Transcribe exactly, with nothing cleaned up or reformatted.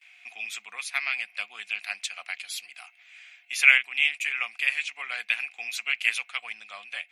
공습으로 사망했다고 이들 단체가 밝혔습니다. 이스라엘군이 일주일 넘게 헤즈볼라에 대한 공습을 계속하고 있는 가운데